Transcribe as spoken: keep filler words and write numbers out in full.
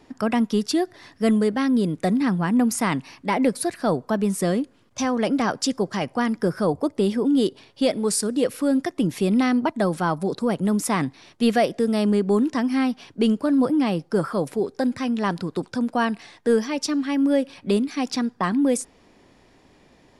có đăng ký trước, gần mười ba nghìn tấn hàng hóa nông sản đã được xuất khẩu qua biên giới. Theo lãnh đạo Chi cục Hải quan Cửa khẩu Quốc tế Hữu Nghị, hiện một số địa phương các tỉnh phía Nam bắt đầu vào vụ thu hoạch nông sản. Vì vậy, từ ngày mười bốn tháng hai, bình quân mỗi ngày cửa khẩu phụ Tân Thanh làm thủ tục thông quan từ hai trăm hai mươi đến hai trăm tám mươi